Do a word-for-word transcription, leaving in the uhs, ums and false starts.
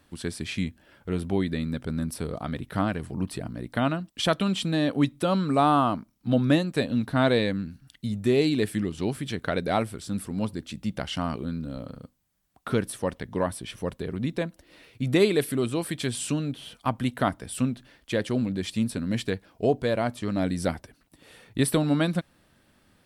fusese și războiul de independență american, Revoluția Americană. Și atunci ne uităm la momente în care ideile filozofice, care de altfel sunt frumos de citit așa în uh, cărți foarte groase și foarte erudite, ideile filozofice sunt aplicate, sunt ceea ce omul de știință numește operaționalizate. Este un moment